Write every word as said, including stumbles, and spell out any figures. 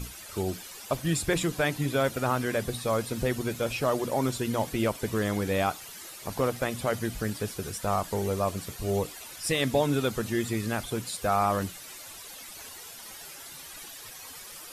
Cool. A few special thank yous though for the one hundred episodes. Some people that the show would honestly not be off the ground without. I've got to thank Tofu Princess at the start for all their love and support. Sam Bonza, the producer, he's an absolute star. And